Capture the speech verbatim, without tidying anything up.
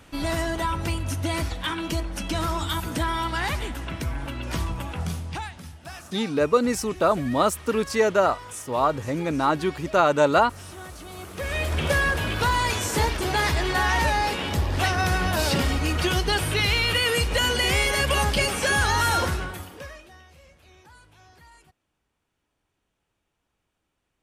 ಈ ಲೆಬನೀಸ್ ಊಟ ಮಸ್ತ್ ರುಚಿ ಅದ, ಸ್ವಾದ್ ಹೆಂಗ್ ನಾಜೂಕ್ ಹಿತ ಅದಲ್ಲ.